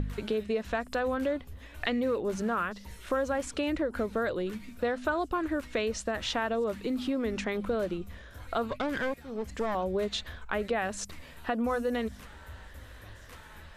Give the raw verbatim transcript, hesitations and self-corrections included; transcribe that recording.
it gave the effect I wondered? I knew it was not, for as I scanned her covertly, there fell upon her face that shadow of inhuman tranquility, of unearthly withdrawal which, I guessed, had more than any